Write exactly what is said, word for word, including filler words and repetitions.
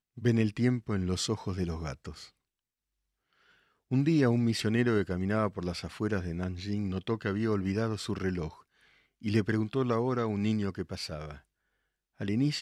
Ven el tiempo en los ojos de los gatos. Un día un misionero que caminaba por las afueras de Nanjing notó que había olvidado su reloj y le preguntó la hora a un niño que pasaba. Al inicio